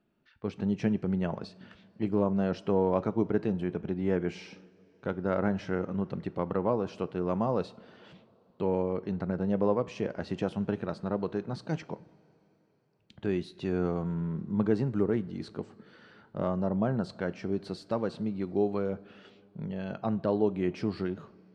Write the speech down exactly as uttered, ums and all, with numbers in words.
Потому что ничего не поменялось. И главное, что, а какую претензию ты предъявишь, когда раньше, ну там типа обрывалось что-то и ломалось, то интернета не было вообще, а сейчас он прекрасно работает на скачку. То есть э, магазин Blu-ray дисков э, нормально скачивается, сто восемь гиговая э, антология чужих.